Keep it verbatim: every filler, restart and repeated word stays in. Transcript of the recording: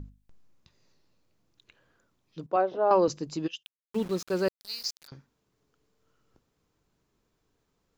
Ну, пожалуйста, тебе что, трудно сказать триста?